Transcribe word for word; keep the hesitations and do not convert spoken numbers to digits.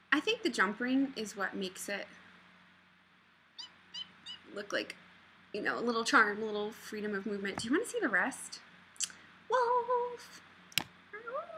I think the jump ring is what makes it look like, you know, a little charm, a little freedom of movement. Do you want to see the rest? Wolf!